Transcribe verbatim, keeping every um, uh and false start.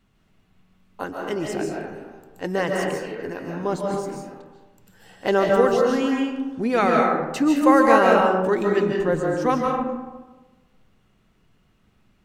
On any side of it. And that's scary, and that must be seen. And unfortunately, we are too far gone for even President Trump